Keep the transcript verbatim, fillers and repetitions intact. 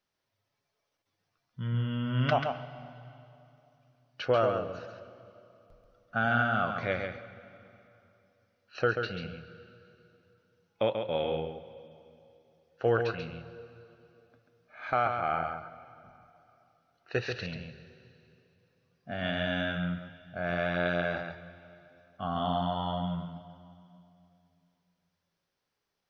twelve. Ah, okay. thirteen. Uh-oh. fourteen. Ha-ha. fifteen. Um, uh, um,